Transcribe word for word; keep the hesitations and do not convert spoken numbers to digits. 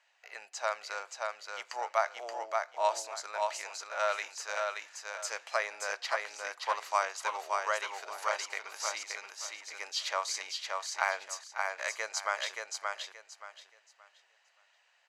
in terms of terms of he brought back he brought back Arsenal's Olympians early to early to, to play in the Champions League qualifiers. They were all ready for the first game of the season against Chelsea and and against Manchester against Manchester.